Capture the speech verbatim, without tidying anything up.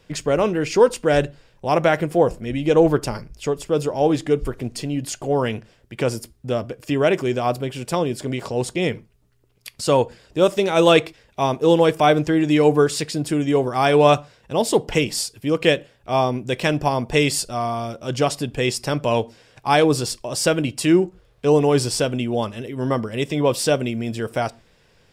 big spread under. Short spread, a lot of back and forth. Maybe you get overtime. Short spreads are always good for continued scoring because it's the theoretically the odds makers are telling you it's going to be a close game. So the other thing I like, um, Illinois five and three to the over, six and two to the over Iowa, and also pace. If you look at um, the KenPom pace, uh, adjusted pace tempo, Iowa's a, a seventy-two, Illinois is a seventy-one. And remember, anything above seventy means you're a fast.